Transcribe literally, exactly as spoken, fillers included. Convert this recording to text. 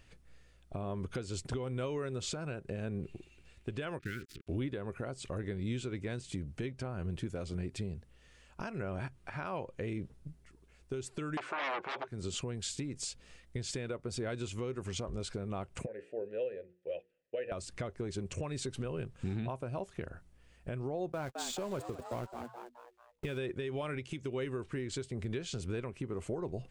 um, because it's going nowhere in the Senate. And the Democrats, we Democrats, are going to use it against you big time in two thousand eighteen. I don't know how a those thirty-four Republicans in swing seats can stand up and say, I just voted for something that's going to knock twenty-four million, well, White House calculation, twenty-six million mm-hmm. off of health care and roll back so much of the progress. You know, they, they wanted to keep the waiver of pre-existing conditions, but they don't keep it affordable.